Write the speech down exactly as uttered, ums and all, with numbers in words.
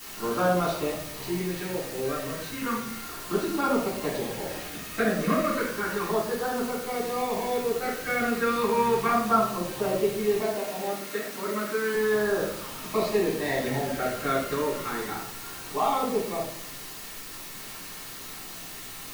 ございまして、チーム情報はもちろんごじかんのサッカー情報、さらに日本のサッカー情報、世界のサッカー情報とサッカーの情報をバンバンお伝えできればと思っております。そしてですね、日本サッカー協会がワールドカップ